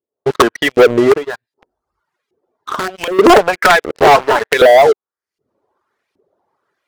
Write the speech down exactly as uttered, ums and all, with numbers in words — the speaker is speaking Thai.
คือพิมพ์วันนี้หรือยังคือมันเรื่องมันกลายเป็นข่าวใหญ่ไปแล้ว